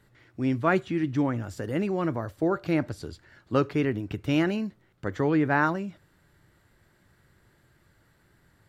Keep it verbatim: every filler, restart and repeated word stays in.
We invite you to join us at any one of our four campuses located in Kittanning, Petrolia Valley,